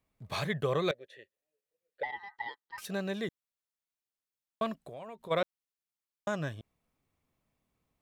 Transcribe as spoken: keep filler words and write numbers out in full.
ଭାରି ଡର ଲାଗୁଛି, କାରଣ ସିନା ନେଲି, ବର୍ତ୍ତମାନ କ'ଣ କରା ନାହିଁ।